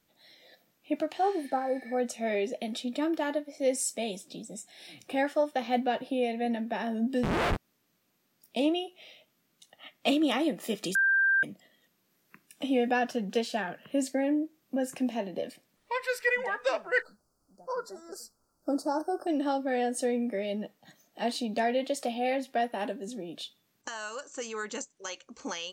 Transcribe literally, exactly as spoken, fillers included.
He propelled his body towards hers, and she jumped out of his space. Jesus. Careful of the headbutt he had been about. Amy? Amy, I am fifty. He was about to dish out. His grin was competitive. I'm just getting warmed up, Rick. Oh, jeez. Ochako couldn't help her answering grin as she darted just a hair's breadth out of his reach. Oh, so you were just, like, playing